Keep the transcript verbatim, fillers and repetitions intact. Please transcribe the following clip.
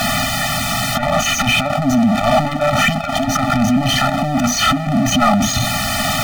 Daraus zerstörten sie die Grabmäler vieler großer Persönlichkeiten des frühen Islams.